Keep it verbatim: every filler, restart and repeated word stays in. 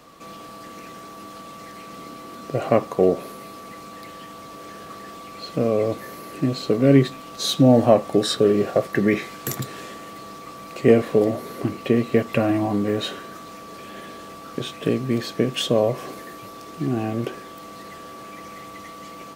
the hackle. So it's a very small hackle, so you have to be careful and take your time on this. Just take these bits off and